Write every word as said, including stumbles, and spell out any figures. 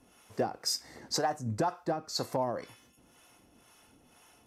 ducks. So that's Duck Duck Safari.